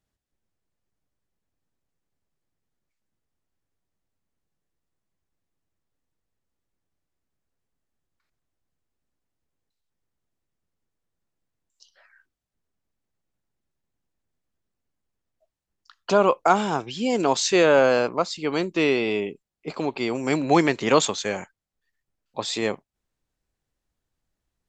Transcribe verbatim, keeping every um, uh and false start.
Claro, ah, bien, o sea, básicamente es como que un, me- muy mentiroso, o sea, o sea,